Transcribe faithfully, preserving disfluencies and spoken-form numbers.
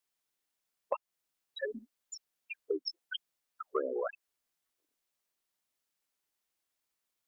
Railway.